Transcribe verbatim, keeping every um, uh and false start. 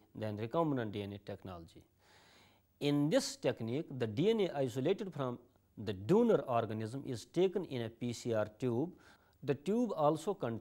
than recombinant D N A technology. In this technique, the D N A isolated from the donor organism is taken in a P C R tube. The tube also contains